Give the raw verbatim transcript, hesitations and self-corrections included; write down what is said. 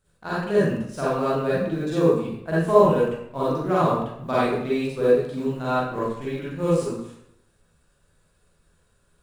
At length someone went to the jogi and found it on the ground by the place where the queen had prostrated herself.